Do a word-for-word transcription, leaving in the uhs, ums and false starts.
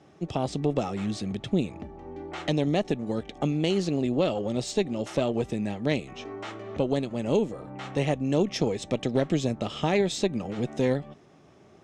possible values in between. And their method worked amazingly well when a signal fell within that range. But when it went over, they had no choice but to represent the higher signal with their